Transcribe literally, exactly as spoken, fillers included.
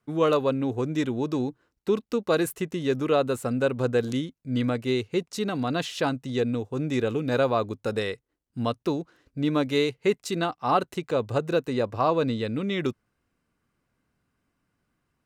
ನಿವ್ವಳವನ್ನು ಹೊಂದಿರುವುದು ತುರ್ತುಪರಿಸ್ಥಿತಿ ಎದುರಾದ ಸಂದರ್ಭದಲ್ಲಿ ನಿಮಗೆ ಹೆಚ್ಚಿನ ಮನಶ್ಶಾಂತಿಯನ್ನು ಹೊಂದಿರಲು ನೆರವಾಗುತ್ತದೆ ಮತ್ತು ನಿಮಗೆ ಹೆಚ್ಚಿನ ಆರ್ಥಿಕ ಭದ್ರತೆಯ ಭಾವನೆಯನ್ನು ನೀಡುತ್ತದೆ.